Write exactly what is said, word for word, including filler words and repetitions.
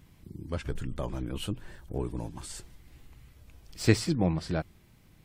başka türlü davranıyorsun. O uygun olmaz. Sessiz mi olması lazım?